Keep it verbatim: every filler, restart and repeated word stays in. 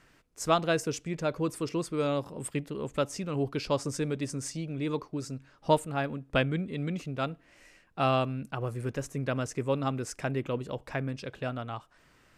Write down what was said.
zweiunddreißigster Spieltag, kurz vor Schluss, wo wir noch auf, auf Platz sieben hochgeschossen sind mit diesen Siegen Leverkusen, Hoffenheim und bei Mün- in München dann. Ähm, aber wie wir das Ding damals gewonnen haben, das kann dir, glaube ich, auch kein Mensch erklären danach.